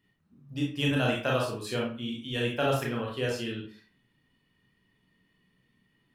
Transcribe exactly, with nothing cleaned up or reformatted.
di- tienden a dictar la solución y, y a dictar las tecnologías y el,